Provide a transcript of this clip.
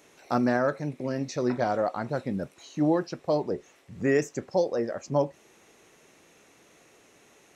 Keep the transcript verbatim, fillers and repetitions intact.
American blend chili powder. I'm talking the pure chipotle. This chipotles are smoked